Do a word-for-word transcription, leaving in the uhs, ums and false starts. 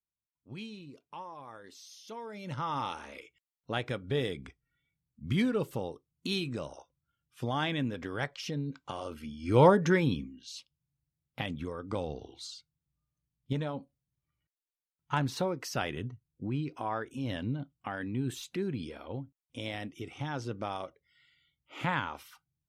We are soaring high like a big, beautiful eagle, flying in the direction of your dreams and your goals. You know, I'm so excited. We are in our new studio, and it has about half